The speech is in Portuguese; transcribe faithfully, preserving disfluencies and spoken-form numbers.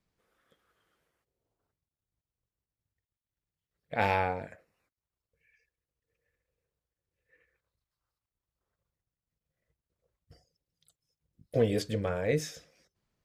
Ah, conheço demais.